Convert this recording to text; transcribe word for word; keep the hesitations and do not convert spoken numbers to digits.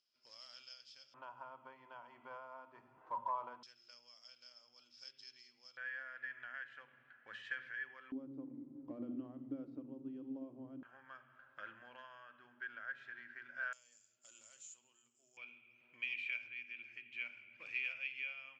وعلى شأنها بين عباده، فقال جل وعلا: والفجر وليال عشر والشفع والوتر. قال ابن عباس رضي الله عنهما: المراد بالعشر في الآية العشر الأول من شهر ذي الحجة، وهي أيام